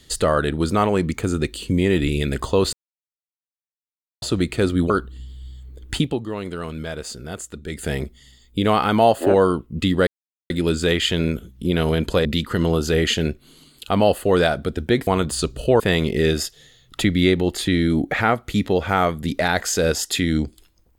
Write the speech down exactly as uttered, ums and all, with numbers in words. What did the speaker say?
started was not only because of the community and the close, also because we weren't people growing their own medicine. That's the big thing. You know, I'm all for deregulation, you know, and play decriminalization. I'm all for that. But the big wanted to support thing is to be able to have people have the access to